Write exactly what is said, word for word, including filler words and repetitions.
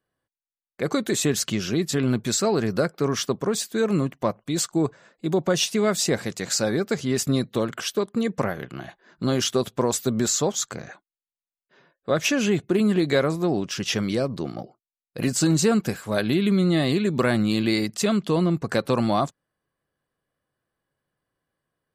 Какой-то сельский житель написал редактору, что просит вернуть подписку, ибо почти во всех этих советах есть не только что-то неправильное, но и что-то просто бесовское. Вообще же их приняли гораздо лучше, чем я думал. Рецензенты хвалили меня или бранили тем тоном, по которому автор